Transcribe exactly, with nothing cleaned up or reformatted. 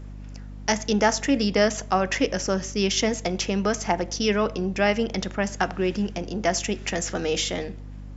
As industry leaders, our trade associations and chambers have a key role in driving enterprise upgrading and industry transformation.